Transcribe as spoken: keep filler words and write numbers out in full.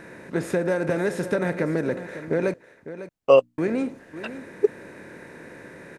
بس ده ده انا لسه، استنى هكمل لك. يقول لك يقول لك اه ويني